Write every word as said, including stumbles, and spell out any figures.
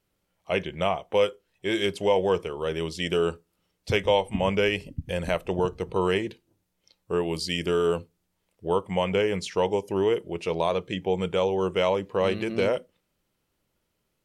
I did not, but it, it's well worth it, right? It was either take off Monday and have to work the parade, or it was either work Monday and struggle through it, which a lot of people in the Delaware Valley probably mm-hmm. did that,